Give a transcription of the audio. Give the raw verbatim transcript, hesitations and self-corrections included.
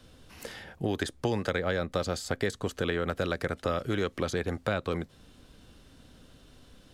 Uutispuntari ajan tasassa keskustelijoina tällä kertaa Ylioppilaslehden päätoimittaja